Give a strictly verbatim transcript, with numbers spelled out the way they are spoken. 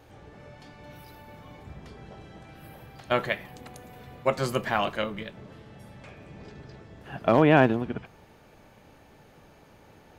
Okay. What does the Palico get? Oh, yeah, I didn't look at the...